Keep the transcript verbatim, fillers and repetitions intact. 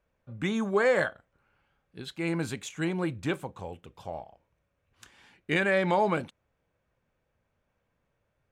beware. This game is extremely difficult to call. In a moment,